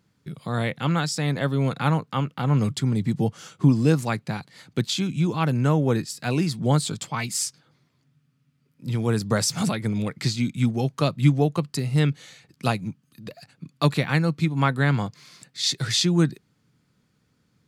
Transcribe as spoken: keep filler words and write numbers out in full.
All right. I'm not saying everyone, I don't, I'm, I don't know too many people who live like that, but you, you ought to know what it's at least once or twice, you know, what his breath smells like in the morning. Cause you, you woke up, you woke up to him. Like, okay, I know people, my grandma, she, she would,